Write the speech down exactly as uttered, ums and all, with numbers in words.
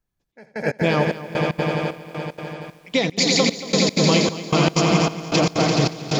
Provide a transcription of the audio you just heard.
Now, again, this is something that might just back